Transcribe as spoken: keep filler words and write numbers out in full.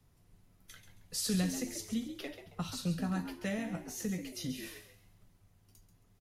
Cela s'explique par son caractère sélectif.